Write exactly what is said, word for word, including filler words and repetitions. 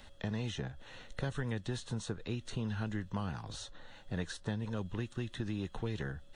and Asia, covering a distance of eighteen hundred miles, and extending obliquely to the equator,